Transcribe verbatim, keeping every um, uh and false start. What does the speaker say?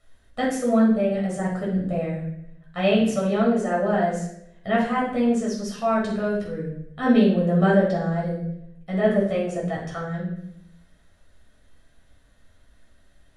That's the one thing as I couldn't bear. I ain't so young as I was, and I've had things as was hard to go through. I mean, when the mother died and, and other things at that time.